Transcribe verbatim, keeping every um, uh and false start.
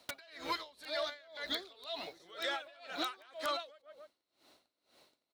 Today, we're going to send your ass back to Columbus.